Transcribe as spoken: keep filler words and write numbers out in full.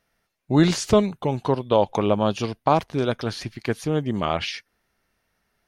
Williston concordò con la maggior parte della classificazione di Marsh.